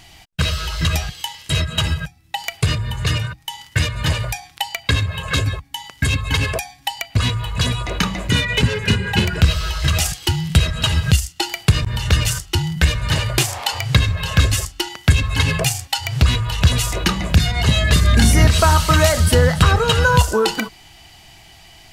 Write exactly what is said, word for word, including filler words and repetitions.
Zip operator, I don't know what the